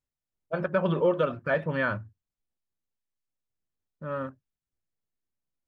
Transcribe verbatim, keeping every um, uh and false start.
فانت بتاخد الاوردرز بتاعتهم يعني. اه.